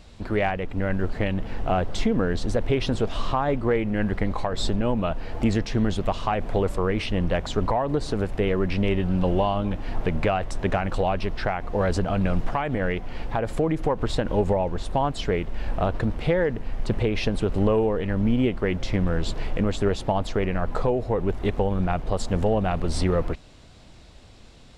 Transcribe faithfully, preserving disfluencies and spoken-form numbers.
pancreatic neuroendocrine uh, tumors is that patients with high-grade neuroendocrine carcinoma, these are tumors with a high proliferation index, regardless of if they originated in the lung, the gut, the gynecologic tract, or as an unknown primary, had a forty-four percent overall response rate uh, compared to patients with low or intermediate grade tumors, in which the response rate in our cohort with ipilimumab plus nivolumab was zero percent.